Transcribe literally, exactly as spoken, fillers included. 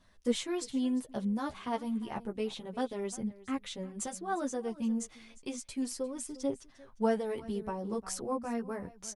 the surest means of not having the approbation of others in actions as well as other things is to solicit it, whether it be by looks or by words.